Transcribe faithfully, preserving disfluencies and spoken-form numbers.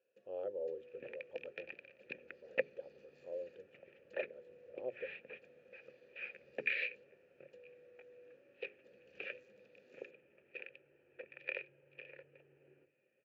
Uh, I've always been a Republican. I've government politics. It hasn't been often.